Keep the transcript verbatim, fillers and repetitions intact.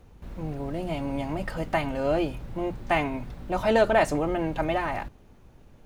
มึงรู้ได้ไงมึงยังไม่เคยแต่งเลยมึงแต่งแล้วค่อยเลิกก็ได้สมมติมันทำไม่ได้อะ